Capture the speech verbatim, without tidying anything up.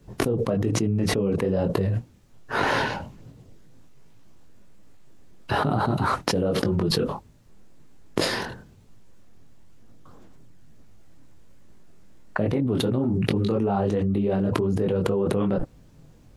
तो पद चिन्ह छोड़ते जाते हैं। हाँ, चलो अब तुम पूछो। कठिन पूछो तुम तुम तो लाल झंडी वाला पूछ दे रहे हो, तो वो तो मैं